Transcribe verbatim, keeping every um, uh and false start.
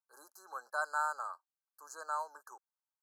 रिती म्हणटा ना ना, तुजें नांव मिठू.